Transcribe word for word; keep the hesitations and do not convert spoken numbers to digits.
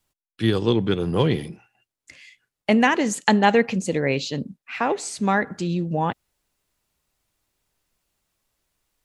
be a little bit annoying. And that is another consideration. How smart do you want